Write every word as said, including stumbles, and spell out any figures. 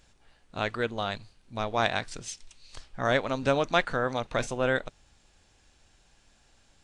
uh, grid line, my y-axis. Alright, when I'm done with my curve, I'm going to press the letter